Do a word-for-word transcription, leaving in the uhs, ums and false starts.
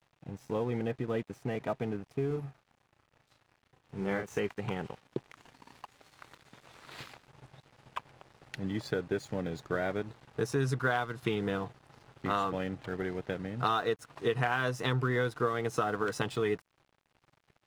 and slowly manipulate the snake up into the tube, and there it's safe to handle. And you said this one is gravid? This is a gravid female. Can you explain um, to everybody what that means? Uh, it's it has embryos growing inside of her. Essentially, it's